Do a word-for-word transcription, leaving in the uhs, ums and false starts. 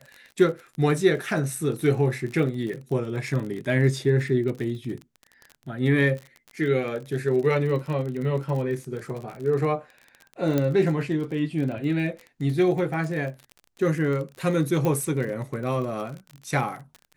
就魔戒看似最后是正义获得了胜利，但是其实是一个悲剧啊，因为这个就是我不知道你有没有看过有没有看过类似的说法，就是说，嗯，为什么是一个悲剧呢？因为你最后会发现，就是他们最后四个人回到了夏尔，